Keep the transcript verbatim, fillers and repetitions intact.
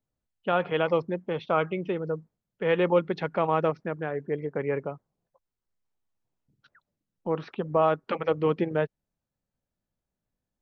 क्या खेला था उसने स्टार्टिंग से ही, मतलब पहले बॉल पे छक्का मारा था उसने अपने आईपीएल के करियर का। और उसके बाद तो मतलब दो तीन मैच।